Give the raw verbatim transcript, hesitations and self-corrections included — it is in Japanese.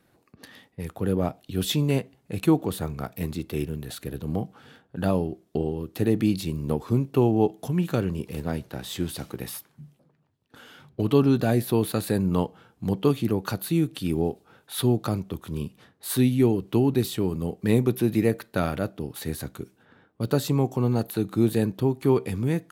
これは芳根京子さんが演じているんですけれども、ラオテレビ人の奮闘をコミカルに描いた秀作です。踊る大捜査線の本広克行を総監督に、水曜どうでしょうの名物ディレクターらと制作。私もこの夏偶然東京 エムエック